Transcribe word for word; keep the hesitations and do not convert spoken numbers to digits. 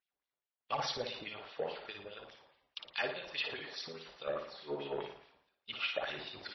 was wir hier vorfinden, eignet sich höchstens dazu, die Steinchen zu